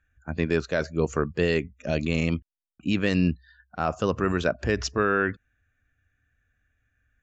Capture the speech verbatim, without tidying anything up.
I think those guys could go for a big uh, game. Even uh, Phillip Rivers at Pittsburgh.